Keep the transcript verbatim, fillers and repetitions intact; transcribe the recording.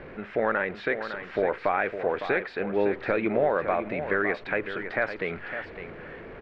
four nine six, four five four six, and we'll tell you more about the various types of testing